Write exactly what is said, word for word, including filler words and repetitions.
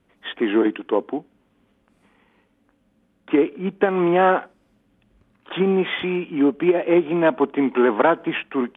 στη ζωή του τόπου και ήταν μια κίνηση η οποία έγινε από την πλευρά της Τουρκίας.